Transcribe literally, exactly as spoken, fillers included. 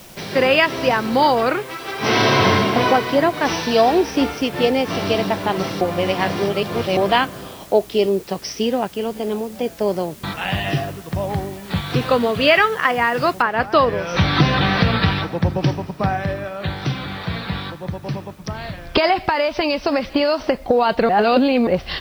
Estrellas de amor. En cualquier ocasión, si, si, tiene, si quiere casarlo, puede dejar de boda o quiere un tuxedo, aquí lo tenemos de todo. Y como vieron, hay algo para todos. ¿Qué les parecen esos vestidos de cuatro a dos limbres?